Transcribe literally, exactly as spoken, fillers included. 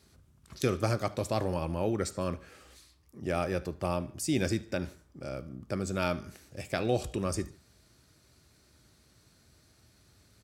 Se joudut vähän katsoa sitä arvomaailmaa uudestaan. Ja, ja tota, siinä sitten tämmöisenä ehkä lohtuna sit